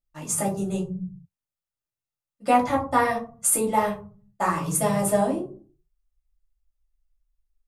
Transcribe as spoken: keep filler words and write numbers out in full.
tại Sajini. Gatthata Sila tại gia giới.